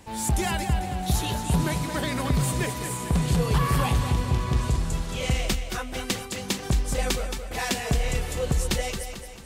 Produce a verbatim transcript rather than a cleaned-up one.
Scotty, shit, make it rain on these niggas. Joy crack. Yeah, I'm in this bitch with terror. Got a head full of stacks.